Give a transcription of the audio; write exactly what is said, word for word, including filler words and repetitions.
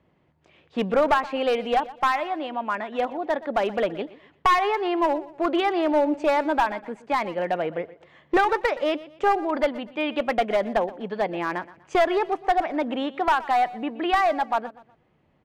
Hebrew ഭാഷയിൽ എഴുതിയ പഴയ നിയമമാണ് യഹൂദർക്ക് ബൈബിളെങ്കിൽ പഴയ നിയമവും പുതിയ നിയമവും ചേർന്നതാണ് ക്രിസ്ത്യാനികളുടെ ബൈബിൾ. ലോകത്ത് ഏറ്റവും കൂടുതൽ വിറ്റഴിക്കപ്പെട്ട ഗ്രന്ഥവും ഇതുതന്നെയാണ്. ചെറിയ പുസ്തകം എന്ന ഗ്രീക്ക് വാക്കായ ബിബ്ലിയ എന്ന പദ